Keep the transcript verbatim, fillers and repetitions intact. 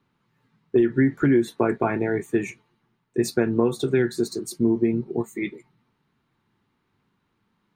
They reproduce by binary fission. They spend most of their existence moving or feeding.